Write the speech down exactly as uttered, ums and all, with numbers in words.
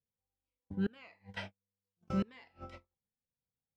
map, map.